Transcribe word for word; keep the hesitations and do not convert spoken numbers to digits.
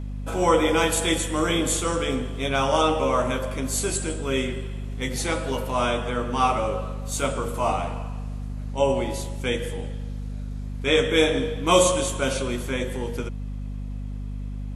For the United States Marines serving in Al-Anbar have consistently exemplified their motto, Semper Fi, always faithful. They have been most especially faithful to the